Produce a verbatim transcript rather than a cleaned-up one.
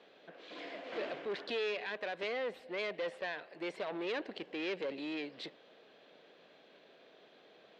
Porque através, né, dessa, desse aumento que teve ali de